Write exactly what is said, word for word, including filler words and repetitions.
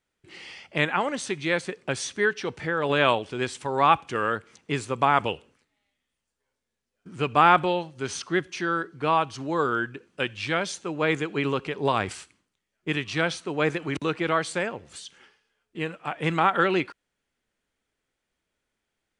And I want to suggest that a spiritual parallel to this Phoropter is the Bible. The Bible, the Scripture, God's Word adjusts the way that we look at life. It adjusts the way that we look at ourselves. In, in my early